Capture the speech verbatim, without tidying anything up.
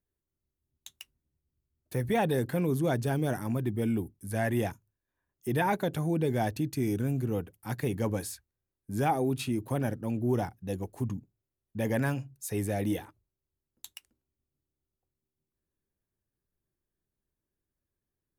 Tafiya daga Kano zuwa Jami'ar Ahmadu Bello, Zaria. Idan aka taho daga titin Ring Road aka yi gabas, za a wuce kwanar Ɗangora daga kudu, daga nan sai Zaria.